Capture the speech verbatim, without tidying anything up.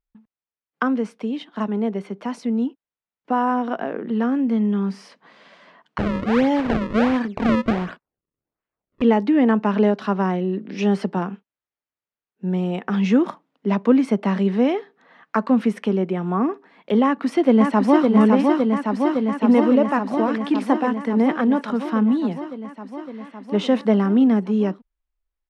un vestige ramené des États-Unis par euh, l'un de nos arrière-arrière-grands-pères. Il a dû en parler au travail, je ne sais pas. Mais un jour, la police est arrivée, a confisqué les diamants et l'a accusé de les avoir volés. Il ne voulait pas croire qu'ils appartenaient à notre famille. Le chef de la mine a dit